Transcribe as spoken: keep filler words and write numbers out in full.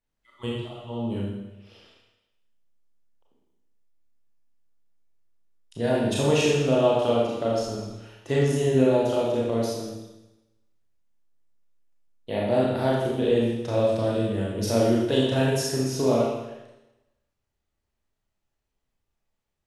Görme imkanın olmuyor. Yani çamaşırını da rahat rahat yıkarsın. Temizliğini de rahat rahat yaparsın. Ya ben her türlü ev taraftarıyım yani. Mesela yurtta internet sıkıntısı var.